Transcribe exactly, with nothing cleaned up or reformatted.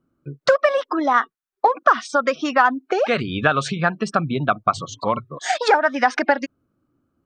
Tu película, ¿un paso de gigante? Querida, los gigantes también dan pasos cortos. Y ahora dirás que perdí...